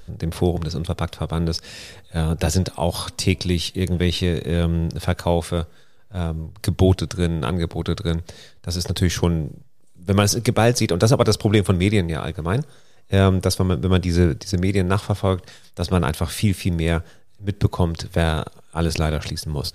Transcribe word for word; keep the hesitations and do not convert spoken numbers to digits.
dem Forum des Unverpackt-Verbandes. Äh, da sind auch täglich irgendwelche ähm, Verkaufe, ähm, Gebote drin, Angebote drin. Das ist natürlich schon, wenn man es geballt sieht, und das ist aber das Problem von Medien ja allgemein, ähm, dass man, wenn man diese, diese Medien nachverfolgt, dass man einfach viel, viel mehr mitbekommt, wer alles leider schließen muss.